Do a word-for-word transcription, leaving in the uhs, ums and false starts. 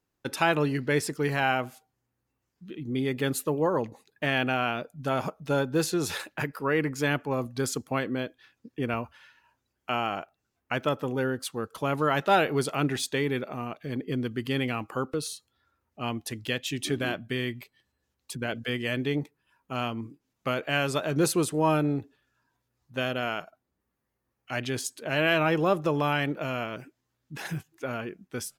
the title, you basically have me against the world. And uh, the the this is a great example of disappointment. You know, uh, I thought the lyrics were clever. I thought it was understated uh, in in the beginning on purpose um, to get you to mm-hmm. that big to that big ending. Um, but as and this was one that uh, I just and I love the line uh, uh, this